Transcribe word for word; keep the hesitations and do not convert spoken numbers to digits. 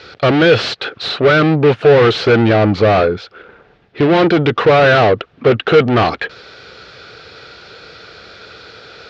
A mist swam before Semyon's eyes. He wanted to cry out, but could not.